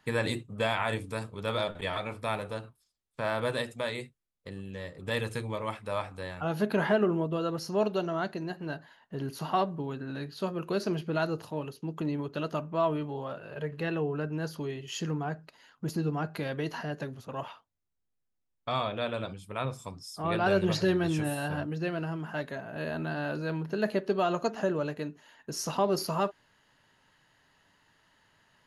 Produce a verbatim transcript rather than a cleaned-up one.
كده لقيت ده عارف ده وده بقى بيعرف ده على ده. فبدأت بقى ايه، ال- الدايرة تكبر واحدة واحدة يعني. على فكرة حلو الموضوع ده، بس برضه أنا معاك إن إحنا الصحاب والصحبة الكويسة مش بالعدد خالص، ممكن يبقوا تلاتة أربعة ويبقوا رجالة وولاد ناس ويشيلوا معاك ويسندوا معاك بقية حياتك بصراحة. اه لا لا لا، مش بالعدد خالص اه بجد العدد يعني، مش الواحد دايما بيشوف. آه، مش دايما أهم حاجة. أنا زي ما قلت لك هي بتبقى علاقات حلوة، لكن الصحاب الصحاب